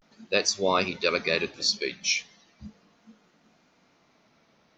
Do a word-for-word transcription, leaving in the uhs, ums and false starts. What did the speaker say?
That's why he delegated the speech.